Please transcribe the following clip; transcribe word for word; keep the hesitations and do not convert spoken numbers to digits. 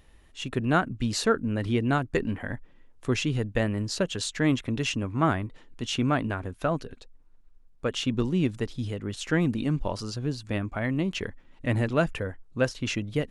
She could not be certain that he had not bitten her, for she had been in such a strange condition of mind that she might not have felt it. But she believed that he had restrained the impulses of his vampire nature, and had left her, lest he should yet